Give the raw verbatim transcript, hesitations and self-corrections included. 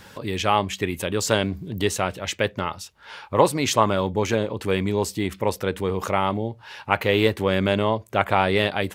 Je Žálm štyridsaťosem, desať až pätnásť. Rozmýšľame o Bože, o Tvojej milosti v prostred Tvojho chrámu. Aké je Tvoje meno, taká je aj